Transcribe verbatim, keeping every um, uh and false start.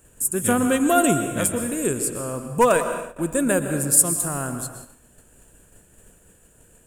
They're trying yeah. to make money. That's yeah. what it is. Uh, but within that business, sometimes